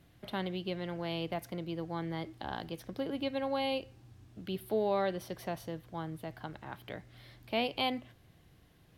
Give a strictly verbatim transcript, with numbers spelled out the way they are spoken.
time to be given away, that's going to be the one that uh, gets completely given away before the successive ones that come after. Okay, and